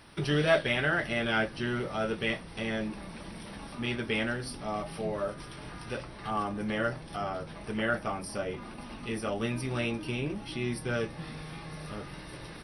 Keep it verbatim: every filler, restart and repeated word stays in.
Drew that banner and uh, drew uh, the ban and made the banners uh, for the um, the mar uh, the marathon site is uh, Lindsay Lane King. She's the uh,